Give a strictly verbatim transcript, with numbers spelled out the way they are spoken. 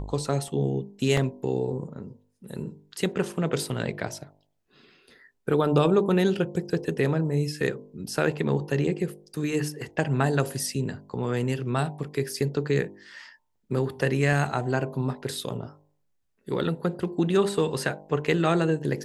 cosas a su tiempo. En, en, siempre fue una persona de casa. Pero cuando hablo con él respecto a este tema, él me dice, sabes que me gustaría que tuvies, estar más en la oficina, como venir más, porque siento que me gustaría hablar con más personas. Igual lo encuentro curioso, o sea, porque él lo habla desde la